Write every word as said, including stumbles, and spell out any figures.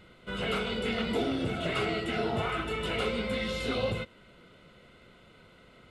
Can't be moved, can't get rocked, can't be shook.